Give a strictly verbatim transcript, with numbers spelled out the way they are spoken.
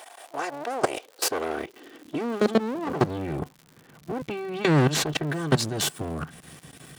"Why, Billy," said I, "you little mortal, you! What do you use such a gun as this for?"